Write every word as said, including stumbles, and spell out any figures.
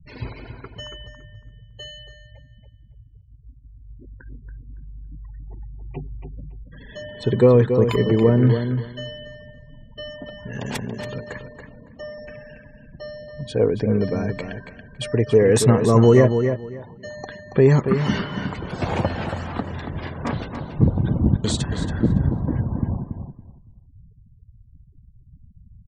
So to go, click everyone. And look. So everything in the back. It's pretty clear. It's not level yet. But yeah. Just